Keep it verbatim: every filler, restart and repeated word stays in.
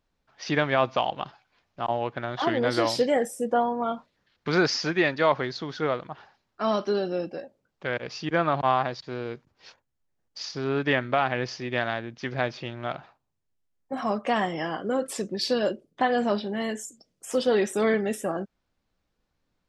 熄灯比较早嘛，然后我可能属于那种。啊，你们是十点熄灯吗？不是，十点就要回宿舍了嘛。哦，对对对对。对，熄灯的话还是十点半还是十一点来着，记不太清了。那好赶呀，那岂不是半个小时内宿舍里所有人没洗完？